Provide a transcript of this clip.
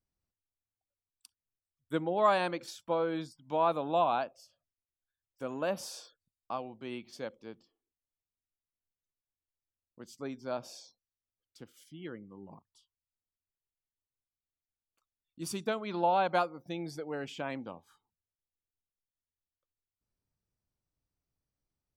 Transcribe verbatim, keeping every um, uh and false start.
the more I am exposed by the light, the less I will be accepted. Which leads us to fearing the light. You see, don't we lie about the things that we're ashamed of?